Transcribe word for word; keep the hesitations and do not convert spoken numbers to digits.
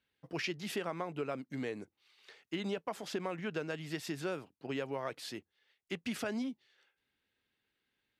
approchées différemment de l'âme humaine. Et il n'y a pas forcément lieu d'analyser ses œuvres pour y avoir accès. Épiphanie